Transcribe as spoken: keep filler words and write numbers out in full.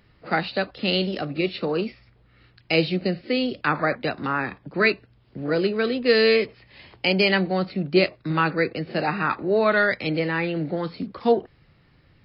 crushed up candy of your choice. As you can see, I've wrapped up my grape really, really good. And then I'm going to dip my grape into the hot water. And then I am going to coat